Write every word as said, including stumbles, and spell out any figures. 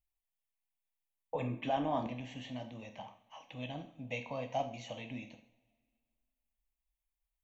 Oinplano angeluzuzena du eta, altueran, beheko eta bi solairu ditu.